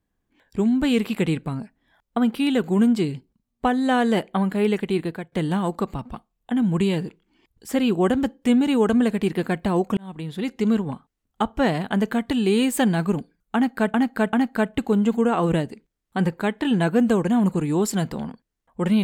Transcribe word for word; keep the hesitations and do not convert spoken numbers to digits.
ரொம்ப இறுக்கி கட்டியிருப்பாங்க. அவன் கீழே குனிஞ்சு பல்லால் அவன் கையில் கட்டியிருக்க கட்டெல்லாம் அவுக்க பார்ப்பான். ஆனால் முடியாது. சரி, உடம்ப திமிரி உடம்புல கட்டியிருக்க கட்டை அவுக்கலாம் அப்படின்னு சொல்லி திமிருவான். அப்போ அந்த கட்டு லேசாக நகரும். ஆனால் கட் ஆனால் கட் ஆனால் கட்டு கொஞ்சம் கூட அவுறாது. அந்த கட்டில் நகர்ந்த உடனே அவனுக்கு ஒரு யோசனை தோணும். உடனே